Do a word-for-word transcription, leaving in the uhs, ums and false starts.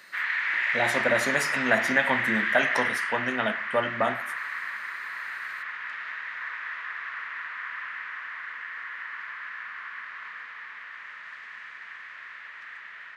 Las operaciones en la China continental corresponden al actual Bank